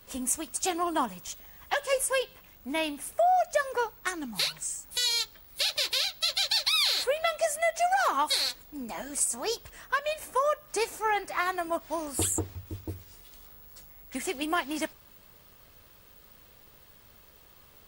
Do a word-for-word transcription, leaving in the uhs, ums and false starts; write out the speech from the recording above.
King Sweep's general knowledge. OK, Sweep, name four jungle animals. Three monkeys and a giraffe? No, Sweep, I mean four different animals. Do you think we might need a...